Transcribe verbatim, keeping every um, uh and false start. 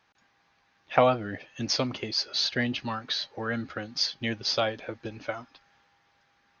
However, in some cases strange marks, or imprints, near the site have been found.